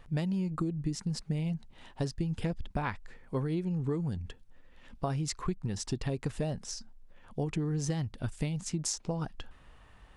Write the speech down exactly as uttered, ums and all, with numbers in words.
Many a good businessman has been kept back or even ruined by his quickness to take offense or to resent a fancied slight.